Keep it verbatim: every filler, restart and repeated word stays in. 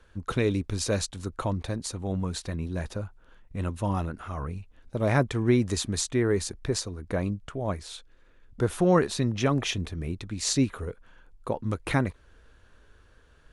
clearly possessed of the contents of almost any letter, in a violent hurry, that I had to read this mysterious epistle again twice, before its injunction to me to be secret got mechanical.